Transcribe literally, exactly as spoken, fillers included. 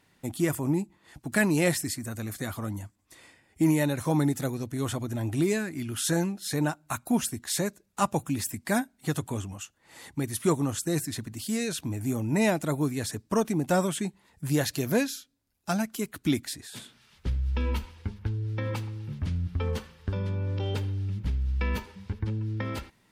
Εγκεία φωνή που κάνει αίσθηση τα τελευταία χρόνια. Είναι η ανερχόμενη τραγουδοποιός από την Αγγλία, η Lucene, σε ένα acoustic set αποκλειστικά για το κόσμος. Με τις πιο γνωστές της επιτυχίες, με δύο νέα τραγούδια σε πρώτη μετάδοση, διασκευές αλλά και εκπλήξεις.